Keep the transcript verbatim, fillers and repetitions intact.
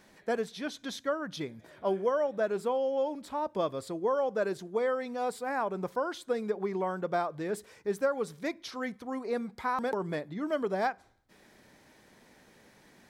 that is just discouraging, a world that is all on top of us, a world that is wearing us out. And the first thing that we learned about this is there was victory through empowerment. Do you remember that?